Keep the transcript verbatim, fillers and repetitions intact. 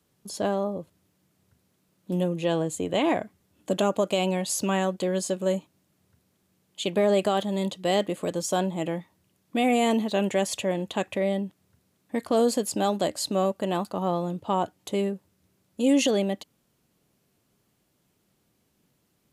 So, no jealousy there. The doppelganger smiled derisively. She'd barely gotten into bed before the sun hit her. Marianne had undressed her and tucked her in. Her clothes had smelled like smoke and alcohol and pot, too. Usually Matilda